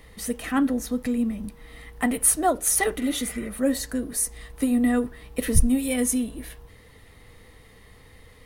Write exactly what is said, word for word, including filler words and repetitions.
The candles were gleaming, and it smelt so deliciously of roast goose, for you know it was New Year's Eve.